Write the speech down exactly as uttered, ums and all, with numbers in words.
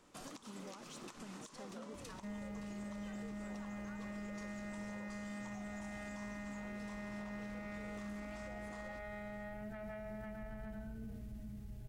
Turkey watched the prince till he was out.